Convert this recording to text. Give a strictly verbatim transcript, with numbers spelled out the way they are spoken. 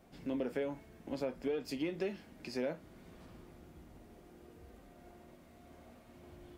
Nombre feo. Vamos a activar el siguiente. ¿Qué será?